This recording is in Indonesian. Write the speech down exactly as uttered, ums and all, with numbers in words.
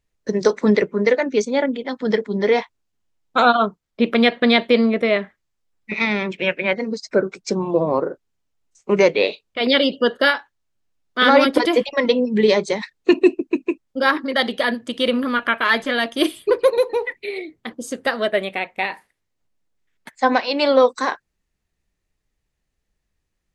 bentuk bunder-bunder kan biasanya rengginang bunder-bunder ya. Oh, dipenyet-penyetin gitu ya. Hmm, penyet-penyetin terus baru dijemur. Udah deh. Kayaknya ribet, Kak. Emang Anu aja ribet, deh. jadi mending beli aja. Enggak, minta di dikirim sama kakak aja lagi. Aku suka buatannya kakak. Sama ini loh, Kak.